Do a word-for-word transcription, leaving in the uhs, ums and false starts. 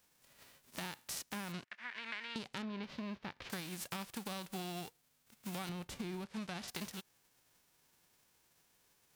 that um, apparently many ammunition factories after World War One or Two were converted into